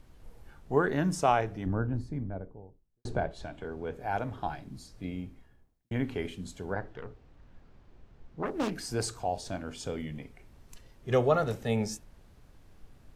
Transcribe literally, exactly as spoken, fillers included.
We're inside the Emergency Medical Dispatch Center with Adam Hines, the Communications Director. What makes this call center so unique? You know, one of the things